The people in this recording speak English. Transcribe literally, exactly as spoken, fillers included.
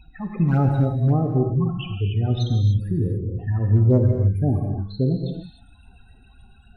How can I have marvelled much of the jousting in the field and how he won and found? So let's